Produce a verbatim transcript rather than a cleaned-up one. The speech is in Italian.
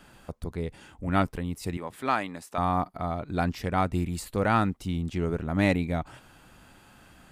fatto che un'altra iniziativa offline sta uh, lancerà dei ristoranti in giro per l'America.